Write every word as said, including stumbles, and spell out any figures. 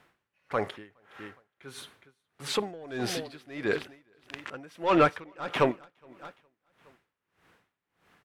Thank you. Because there's some mornings you just need it. And this morning I couldn't, I can't,